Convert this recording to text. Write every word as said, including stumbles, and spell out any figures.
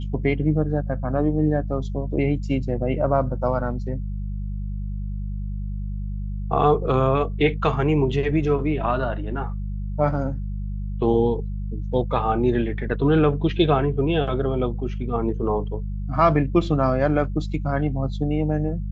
उसको पेट भी भर जाता, खाना भी मिल जाता उसको, तो यही चीज है भाई। अब आप बताओ आराम से। हाँ, अ, एक कहानी मुझे भी जो अभी याद आ रही है ना, हाँ हाँ। तो वो कहानी रिलेटेड है। तुमने लव कुश की कहानी सुनी है? अगर मैं लव कुश की कहानी सुनाऊँ तो। हाँ बिल्कुल सुनाओ यार, लव कुश की कहानी बहुत सुनी है मैंने।